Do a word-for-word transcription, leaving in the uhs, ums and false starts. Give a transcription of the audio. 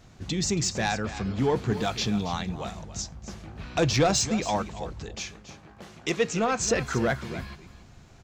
reducing spatter from your production line welds. Adjust the arc voltage. If it's not set correctly,